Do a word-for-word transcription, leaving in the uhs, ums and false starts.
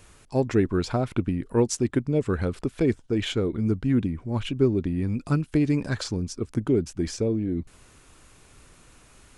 All drapers have to be, or else they could never have the faith they show in the beauty, washability, and unfading excellence of the goods they sell you.